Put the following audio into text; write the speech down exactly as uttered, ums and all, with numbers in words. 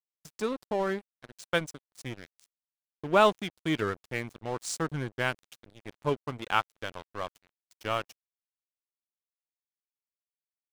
is dilatory and expensive proceedings. The wealthy pleader obtains a more certain advantage than he could hope from the accidental corruption of his judge.